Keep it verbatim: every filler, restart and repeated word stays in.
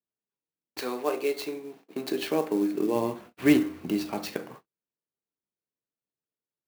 To avoid getting into trouble with the law, read this article.